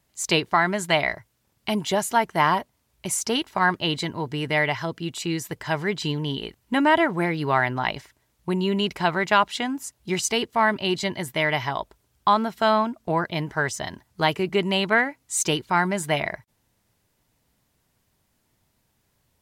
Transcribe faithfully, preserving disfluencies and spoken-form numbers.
State Farm is there. And just like that, a State Farm agent will be there to help you choose the coverage you need, no matter where you are in life. When you need coverage options, your State Farm agent is there to help, on the phone or in person. Like a good neighbor, State Farm is there.